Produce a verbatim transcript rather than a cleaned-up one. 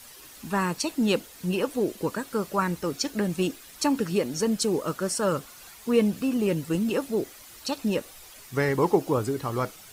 và trách nhiệm, nghĩa vụ của các cơ quan, tổ chức, đơn vị trong thực hiện dân chủ ở cơ sở, quyền đi liền với nghĩa vụ, trách nhiệm. Về bố cục của dự thảo luật,